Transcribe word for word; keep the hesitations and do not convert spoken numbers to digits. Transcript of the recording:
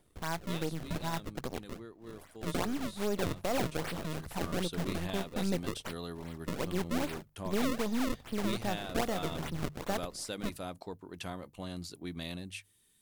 praten Dann wurde Bella Josephine Catholic mit wenige hundert Kilometer vor der Stadt. About seventy-five corporate retirement plans that we manage.